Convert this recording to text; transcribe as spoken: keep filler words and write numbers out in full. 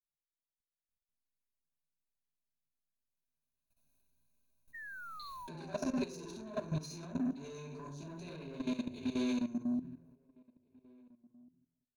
Lo que pasa es que si es una conexión eh, constante, eh,